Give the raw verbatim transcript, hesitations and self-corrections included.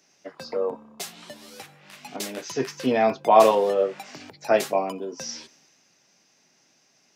So, I mean, a sixteen ounce bottle of Titebond is